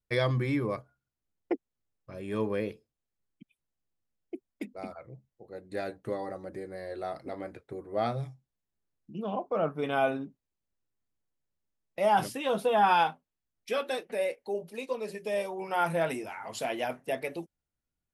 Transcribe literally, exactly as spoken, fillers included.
Pegan viva, ahí yo ve, claro, porque ya tú ahora me tienes la, la mente turbada. No, pero al final es No, así, o sea, yo te, te cumplí con decirte una realidad, o sea, ya, ya que tú